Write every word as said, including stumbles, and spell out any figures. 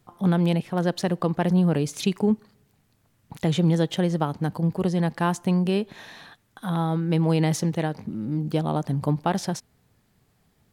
Ona mě nechala zapsat do komparzního rejstříku, takže mě začali zvát na konkurzy, na castingy a mimo jiné jsem teda dělala ten komparz.